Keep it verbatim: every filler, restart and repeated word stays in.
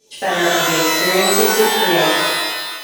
better of the experiences we create.